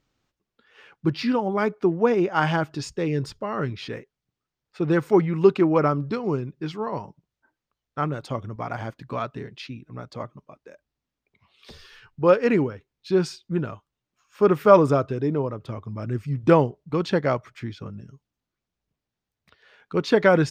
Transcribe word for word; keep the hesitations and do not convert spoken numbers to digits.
But you don't like the way I have to stay in sparring shape. So therefore, you look at what I'm doing is wrong. I'm not talking about I have to go out there and cheat. I'm not talking about that. But anyway, just, you know, for the fellas out there, they know what I'm talking about. And if you don't, go check out Patrice O'Neal. Go check out his